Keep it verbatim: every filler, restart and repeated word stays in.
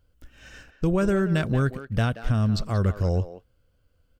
The weather network dot com's article,